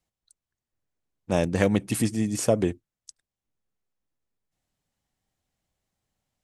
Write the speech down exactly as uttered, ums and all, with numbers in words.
né? É realmente difícil de, de saber.